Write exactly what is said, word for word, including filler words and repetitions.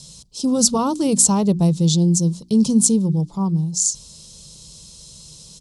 He was wildly excited by visions of inconceivable promise.